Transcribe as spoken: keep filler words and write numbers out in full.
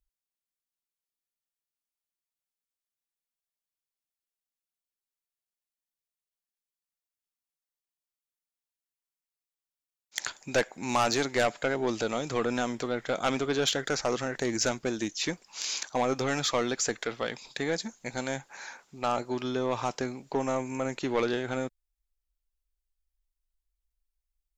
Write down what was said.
দেখ, মাঝের গ্যাপটাকে বলতে নয়, ধরে নে আমি তোকে একটা আমি তোকে জাস্ট একটা সাধারণ একটা এক্সাম্পল দিচ্ছি। আমাদের ধরে নে সল্টলেক সেক্টর ফাইভ, ঠিক আছে? এখানে না গুনলেও হাতে গোনা, মানে কি বলা যায়, এখানে